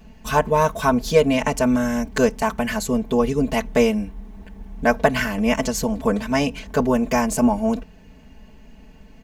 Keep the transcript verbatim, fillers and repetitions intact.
คาดว่าความเครียดเนี้ยอาจจะมาเกิดจากปัญหาส่วนตัวที่คุณแท็กเป็นแล้วปัญหาเนี้ยอาจจะส่งผลทำให้กระบวนการสมองของ